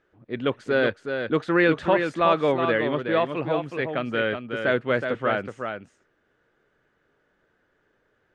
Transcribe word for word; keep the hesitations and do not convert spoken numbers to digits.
It looks uh, looks, uh, looks a real looks tough a real slog tough over there. You must be awful homesick, homesick on the, on the, the southwest, southwest of France. Of France.